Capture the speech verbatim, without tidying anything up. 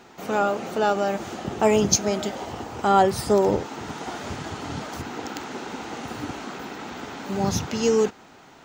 flower arrangement also most beautiful.